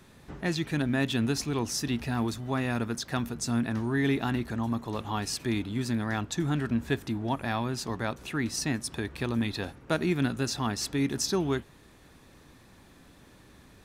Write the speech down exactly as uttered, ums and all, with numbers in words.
As you can imagine, this little city car was way out of its comfort zone and really uneconomical at high speed, using around two hundred fifty watt hours or about three cents per kilometre. But even at this high speed, it still worked